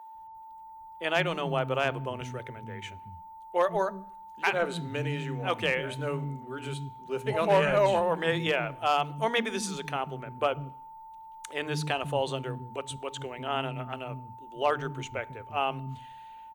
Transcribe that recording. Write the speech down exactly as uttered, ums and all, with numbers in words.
And I don't know why, but I have a bonus recommendation. Or, or you can I, have as many as you want. Okay. There's no, we're just living or, on the or, edge. Or, or maybe, yeah. Um, or maybe this is a compliment, but, and this kind of falls under what's what's going on on a, on a larger perspective. Um,